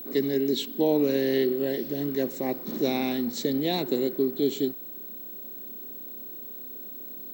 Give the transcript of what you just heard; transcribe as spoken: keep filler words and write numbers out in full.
che nelle scuole venga fatta insegnata la cultura scientifica.